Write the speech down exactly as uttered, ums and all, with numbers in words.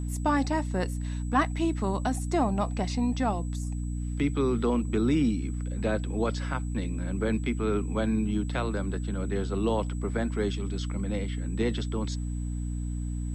Despite efforts, black people are still not getting jobs. People don't believe that what's happening, and when people, when you tell them that, you know, there's a law to prevent racial discrimination, they just don't